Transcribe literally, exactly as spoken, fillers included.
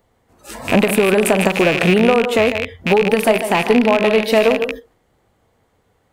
అంటే ఫ్లోరల్స్ అంతా కూడా గ్రీన్ లో వచ్చాయి. Both the side satin border ఇచ్చారు.